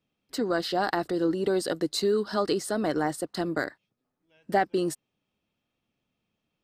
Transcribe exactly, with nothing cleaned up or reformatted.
to Russia after the leaders of the two held a summit last September. That being said,